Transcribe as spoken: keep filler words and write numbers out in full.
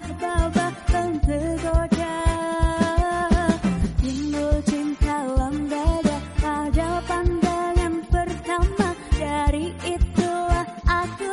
爸爸等的国家，Timur cinta lambada pada pandangan pertama, dari itulah aku